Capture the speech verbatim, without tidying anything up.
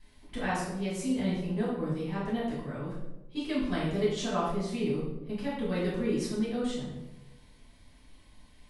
To ask if he had seen anything noteworthy happen at the grove, he complained that it shut off his view and kept away the breeze from the ocean.